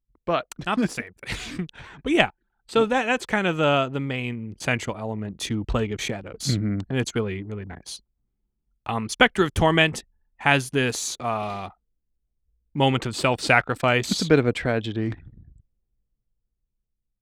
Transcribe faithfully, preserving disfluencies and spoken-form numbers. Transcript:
but not the same thing. But yeah, so that that's kind of the the main central element to Plague of Shadows, mm-hmm. and it's really really nice. Um, Spectre of Torment has this uh, moment of self-sacrifice. It's a bit of a tragedy.